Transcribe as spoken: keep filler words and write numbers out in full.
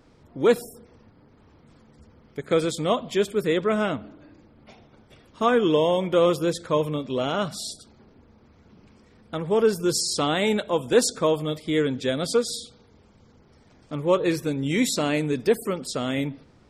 With. Because it's not just with Abraham. How long does this covenant last? And what is the sign of this covenant here in Genesis? And what is the new sign, the different sign